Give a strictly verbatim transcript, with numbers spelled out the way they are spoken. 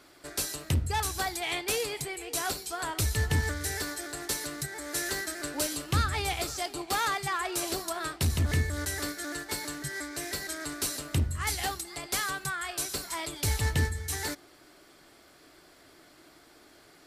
قلب العنيز مقبل والما يعشق ولا يهوى العملة لا ما يسأل